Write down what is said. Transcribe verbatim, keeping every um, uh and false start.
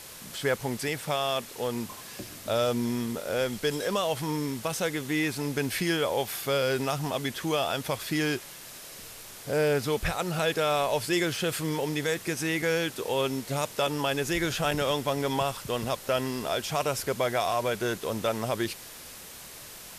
Schwerpunkt Seefahrt und ähm, äh, bin immer auf dem Wasser gewesen, bin viel auf, äh, nach dem Abitur einfach viel äh, so per Anhalter auf Segelschiffen um die Welt gesegelt und habe dann meine Segelscheine irgendwann gemacht und habe dann als Charterskipper gearbeitet und dann habe ich